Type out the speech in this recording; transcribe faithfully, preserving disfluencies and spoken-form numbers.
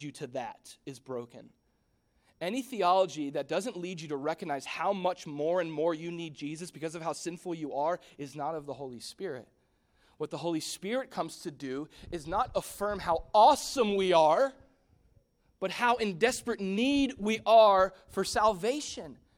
you to that is broken. Any theology that doesn't lead you to recognize how much more and more you need Jesus because of how sinful you are is not of the Holy Spirit. What the Holy Spirit comes to do is not affirm how awesome we are, but how in desperate need we are for salvation.